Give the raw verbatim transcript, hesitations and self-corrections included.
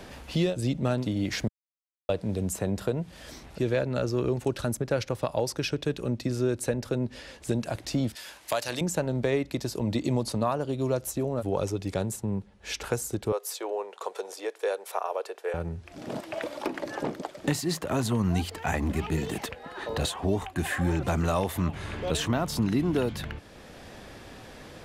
Hier sieht man die schmelzenden Zentren. Hier werden also irgendwo Transmitterstoffe ausgeschüttet und diese Zentren sind aktiv. Weiter links dann im Bild geht es um die emotionale Regulation, wo also die ganzen Stresssituationen kompensiert werden, verarbeitet werden. Es ist also nicht eingebildet. Das Hochgefühl beim Laufen, das Schmerzen lindert,